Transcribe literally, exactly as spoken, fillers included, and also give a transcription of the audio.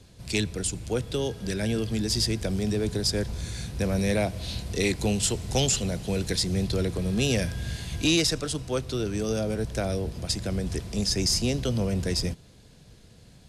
Que el presupuesto del año dos mil dieciséis también debe crecer de manera eh, consona con el crecimiento de la economía. Y ese presupuesto debió de haber estado básicamente en seiscientos noventa y seis.